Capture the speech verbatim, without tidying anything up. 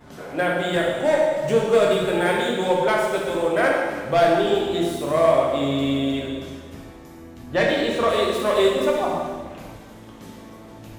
Nabi Yakub juga dikenali dua belas keturunan Bani Israel. Jadi Israel Israel itu siapa?